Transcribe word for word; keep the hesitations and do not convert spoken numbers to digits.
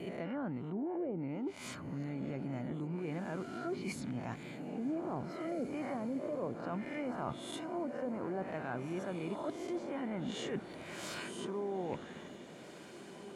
왜냐면 노후에는 오늘 이야기 나눌 노후에는 바로 이것이 있습니다. 그녀 손에 떼지 않은 채로 점프해서 최고점에 올랐다가 위에서 내리꽂듯이 하는 슛. 주로